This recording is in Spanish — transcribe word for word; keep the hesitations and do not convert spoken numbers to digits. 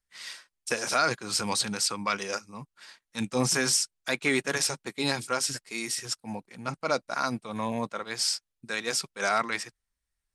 Se sabe que sus emociones son válidas, ¿no? Entonces hay que evitar esas pequeñas frases que dices como que no es para tanto, ¿no? Tal vez deberías superarlo y ese